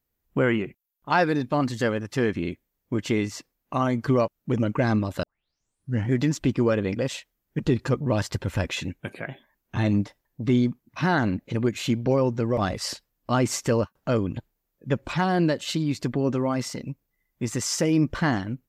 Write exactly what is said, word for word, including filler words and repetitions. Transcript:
Where are you? I have an advantage over the two of you, which is I grew up with my grandmother, who didn't speak a word of English, but did cook rice to perfection. Okay. And the pan in which she boiled the rice, I still own. The pan that she used to boil the rice in is the same pan